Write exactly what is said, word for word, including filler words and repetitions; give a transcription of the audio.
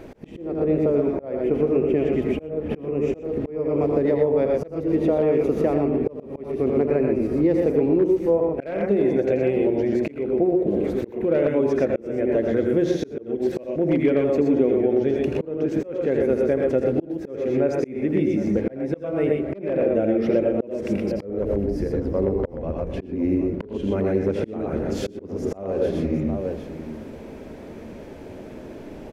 Na terenie całego kraju przewożą ciężki sprzęt, przewożą środki bojowe, materiałowe, zabezpieczają socjalną budowę wojsk na granicy. Jest tego mnóstwo. Realne jest znaczenie Łomżyńskiego Pułku. Struktura wojska docenia także wyższe dowództwo. Mówi biorący udział w łomżyńskich uroczystościach zastępca dowódcy osiemnastej Dywizji Zmechanizowanej generał Dariusz Lewandowski. Spełnia funkcję zwaną kombat, czyli podtrzymania i zasilania. Trzy pozostałe, czyli